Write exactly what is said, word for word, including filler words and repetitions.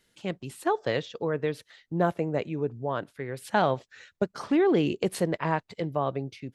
can't be selfish, or there's nothing that you would want for yourself. But clearly it's an act involving two